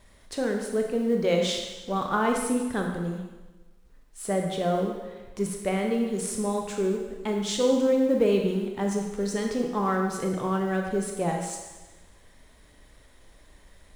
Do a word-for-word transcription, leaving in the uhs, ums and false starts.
"Turn slickin' the dish while I see company," said Joe, disbanding his small troop and shouldering the baby as if presenting arms in honor of his guest.